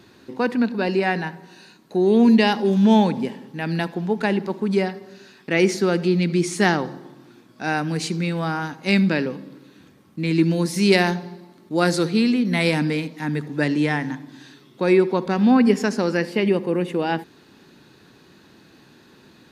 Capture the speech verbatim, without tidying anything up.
Kwa tumekubaliana kuunda umoja, na mnakumbuka alipokuja rais wa Guinea Bissau uh, Mheshimiwa Embalo, nilimuuzia wazo hili na yeye amekubaliana. Kwa hiyo kwa pamoja sasa wazalishaji wa korosho wa Afrika